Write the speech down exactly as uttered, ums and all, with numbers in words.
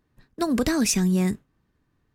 弄不到香烟。